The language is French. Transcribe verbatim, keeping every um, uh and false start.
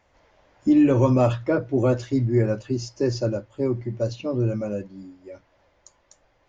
Il le remarqua pour attribuer la tristesse à la préoccupation de la maladie.